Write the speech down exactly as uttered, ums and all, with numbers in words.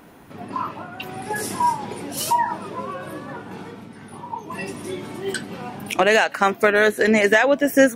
Oh, they got comforters in here. Is that what this is?